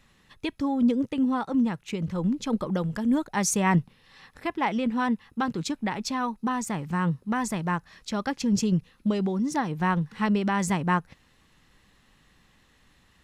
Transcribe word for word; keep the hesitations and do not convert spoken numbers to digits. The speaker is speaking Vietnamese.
tiếp thu những tinh hoa âm nhạc truyền thống trong cộng đồng các nước a sê an. Khép lại liên hoan, ban tổ chức đã trao ba giải vàng, ba giải bạc cho các chương trình, mười bốn giải vàng, hai mươi ba giải bạc.